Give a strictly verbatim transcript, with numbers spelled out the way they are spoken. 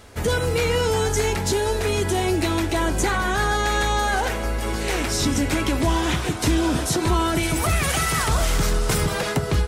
The music 준비된 것 같아. 시작할게 one two two 머리.